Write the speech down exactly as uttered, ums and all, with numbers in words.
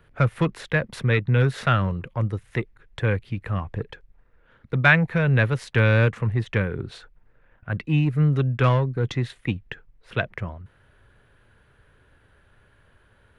Her footsteps made no sound on the thick Turkey carpet. The banker never stirred from his doze, and even the dog at his feet slept on.